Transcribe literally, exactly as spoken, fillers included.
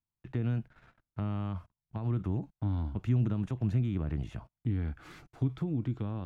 때는 어, 아무래도 어. 비용 부담은 조금 생기기 마련이죠. 예, 보통 우리가